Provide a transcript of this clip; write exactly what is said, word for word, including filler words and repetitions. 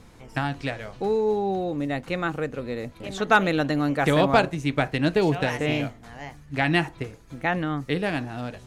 Ah, claro. Uh, mira, ¿qué más retro querés? Yo más también retro? Lo tengo en casa. Que vos igual. Participaste, ¿no te gusta decirlo? Sí. Ganaste. Ganó. Es la ganadora.